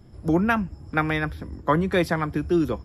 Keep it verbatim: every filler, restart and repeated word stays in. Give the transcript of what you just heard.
bốn năm, năm nay năm có những cây sang năm thứ tư rồi.